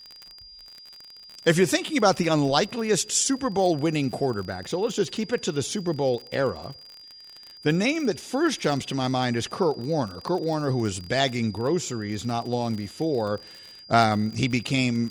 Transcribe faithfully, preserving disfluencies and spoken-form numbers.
If you're thinking about the unlikeliest Super Bowl winning quarterback, so let's just keep it to the Super Bowl era, the name that first jumps to my mind is Kurt Warner. Kurt Warner, who was bagging groceries not long before um, he became